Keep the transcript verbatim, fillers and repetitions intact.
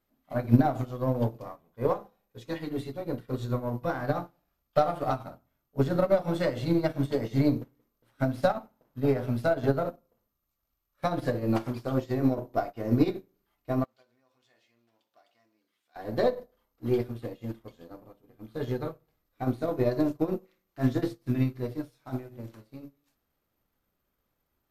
راه قلنا في الجدر المربع ايوا فاش كنحيدو سيتون كندخل الجدر المربع على الطرف الاخر وجذر مية وخمسة وعشرين مية وخمسة وعشرين في خمسة اللي هي خمسة جذر خمسة لأن خمسة وعشرين مربع كامل كنربط مية وخمسة وعشرين مربع كامل في عدد اللي هي خمسة وعشرين تخرج على برا تولي خمسة جذر خمسة وبهذا نكون أنجزت تمرين ثلاثين صفحة مية وثلاثين